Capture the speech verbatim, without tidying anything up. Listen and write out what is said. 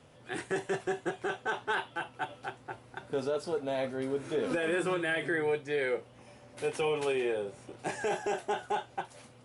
Because that's what Nagri would do. That is what Nagri would do. It totally is.